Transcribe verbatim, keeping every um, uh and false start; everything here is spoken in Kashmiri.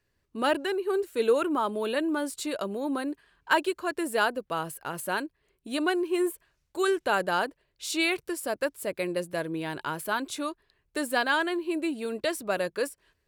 مردن ہُنٛد فِلور معموٗلن منٛز چھِ عموٗمن اَکہِ کھۄتہٕ زِیٛادٕ پاس آسان، یِمن ہٕنٛز کُل تعداد شیٹھ تہٕ ستتھ سیکنڈَس درمِیان آسان چھُ، تہٕ زنانَن ہٕنٛدِ یوٗنٹس برعکس۔